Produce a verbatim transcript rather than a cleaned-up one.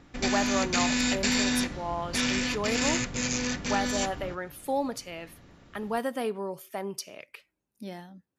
whether or not an influencer was enjoyable, whether they were informative, and whether they were authentic. Yeah.